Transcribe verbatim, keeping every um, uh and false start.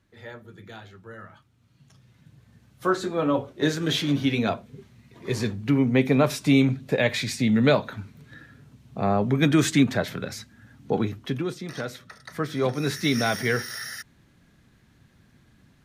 have with the Gajabrera. First thing we want to know, is the machine heating up? Is it doing make enough steam to actually steam your milk? Uh, we're going to do a steam test for this. What we to do a steam test, first we open the steam knob here.